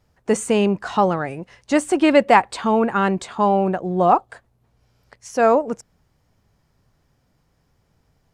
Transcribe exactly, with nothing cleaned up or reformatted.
the same coloring, just to give it that tone on tone look. So let's